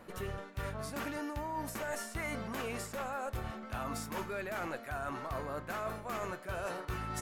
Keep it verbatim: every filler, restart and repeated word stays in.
Заглянул в соседний сад, там смуглянка, молдаванка